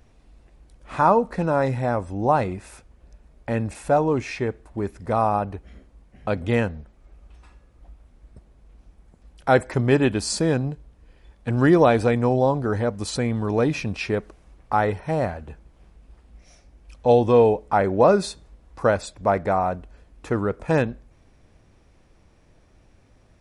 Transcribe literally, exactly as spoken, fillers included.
How can I have life and fellowship with God again? I've committed a sin and realize I no longer have the same relationship I had. Although I was pressed by God to repent,